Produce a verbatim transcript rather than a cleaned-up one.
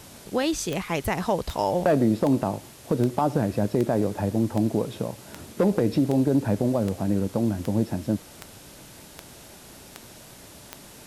威胁还在后头。在吕宋岛或者是巴士海峡这一带有台风通过的时候，东北季风跟台风外围环流的东南风会产生